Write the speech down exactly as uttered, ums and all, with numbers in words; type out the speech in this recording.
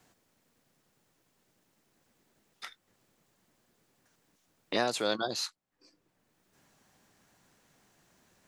Yeah, it's really nice.